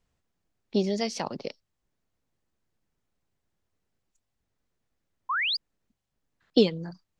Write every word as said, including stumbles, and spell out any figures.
鼻子再小一点，眼呢？